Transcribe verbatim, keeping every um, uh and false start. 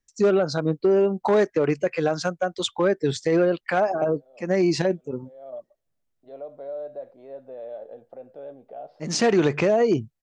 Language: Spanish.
el lanzamiento de un cohete, ahorita que lanzan tantos cohetes, usted iba al, al Kennedy Center. Yo los, veo, yo los veo desde aquí, desde el frente de mi casa. ¿En serio? ¿Le queda ahí?